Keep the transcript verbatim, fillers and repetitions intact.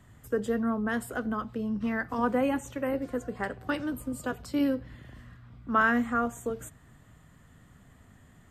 The general mess of not being here all day yesterday because we had appointments and stuff too. My house looks